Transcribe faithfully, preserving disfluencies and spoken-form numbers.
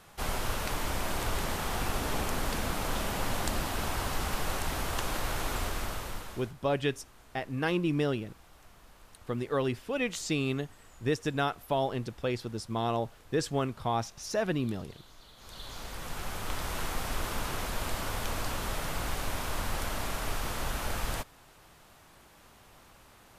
With budgets at ninety million dollars. From the early footage seen, this did not fall into place with this model. This one cost seventy million dollars.